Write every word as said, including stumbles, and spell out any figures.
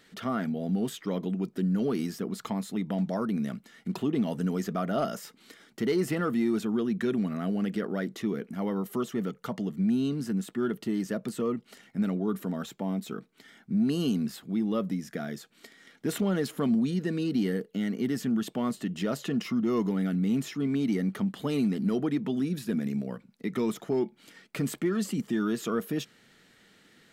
time while most struggled with the noise that was constantly bombarding them, including all the noise about us. Today's interview is a really good one, and I want to get right to it. However, first we have a couple of memes in the spirit of today's episode, and then a word from our sponsor. Memes, we love these guys. This one is from We the Media, and it is in response to Justin Trudeau going on mainstream media and complaining that nobody believes them anymore. It goes, quote, "Conspiracy theorists are officially..."